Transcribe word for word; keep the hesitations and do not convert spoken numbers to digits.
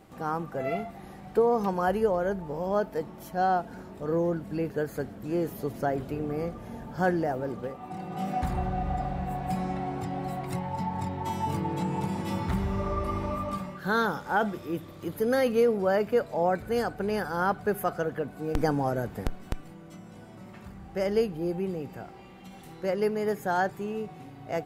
काम करें तो हमारी औरत बहुत अच्छा रोल प्ले कर सकती है सोसाइटी में हर लेवल पे। हाँ, अब इत, इतना ये हुआ है कि औरतें अपने आप पे फख्र करती हैं कि हम औरत हैं। पहले ये भी नहीं था। पहले मेरे साथ ही